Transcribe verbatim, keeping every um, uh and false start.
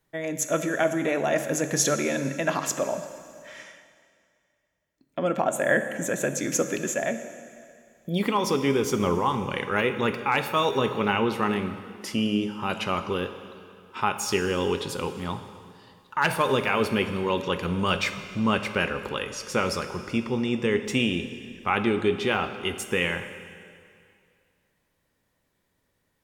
experience of your everyday life as a custodian in a hospital. I'm going to pause there because I sense you have something to say. You can also do this in the wrong way, right? Like, I felt like when I was running tea, hot chocolate, hot cereal, which is oatmeal, I felt like I was making the world like a much, much better place. Because I was like, when people need their tea, if I do a good job, it's there.